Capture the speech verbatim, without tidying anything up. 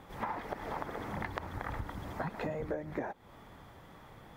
I can't even get